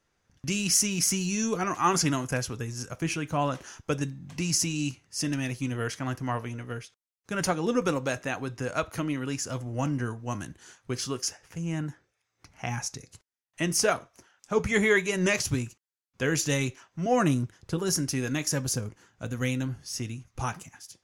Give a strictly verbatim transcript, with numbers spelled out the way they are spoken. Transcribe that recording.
D C C U, I don't honestly know if that's what they officially call it, but the D C Cinematic Universe, kind of like the Marvel Universe. I'm going to talk a little bit about that with the upcoming release of Wonder Woman, which looks fantastic. And so, hope you're here again next week, Thursday morning, to listen to the next episode of the Random City Podcast.